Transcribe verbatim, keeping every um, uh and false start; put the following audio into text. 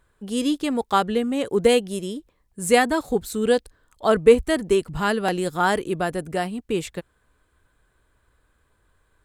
گیری کے مقابلے میں ادے گیری زیادہ خوبصورت اور بہتر دیکھ بھال والی غار عبادت گاہیں پیش کرتی ہے۔